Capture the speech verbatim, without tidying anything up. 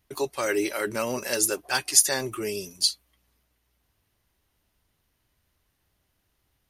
The political party are known as the Pakistan Greens.